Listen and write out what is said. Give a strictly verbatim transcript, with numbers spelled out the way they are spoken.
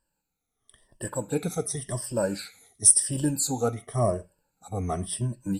Der komplette Verzicht auf Fleisch ist vielen zu radikal, aber manchen nicht.